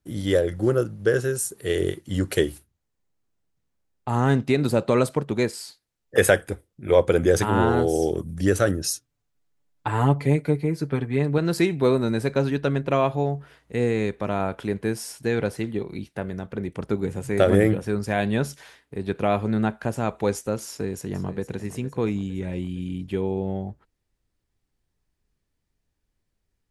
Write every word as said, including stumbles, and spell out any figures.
y algunas veces eh, U K. Ah, entiendo, o sea, tú hablas portugués. Exacto, lo aprendí hace Ah, s- como diez años. ah, ok, ok, ok, súper bien. Bueno, sí, bueno, en ese caso yo también trabajo eh, para clientes de Brasil, yo y también aprendí portugués hace, bueno, yo También, hace once años. Eh, yo trabajo en una casa de apuestas, eh, se llama b tres y cinco y ahí yo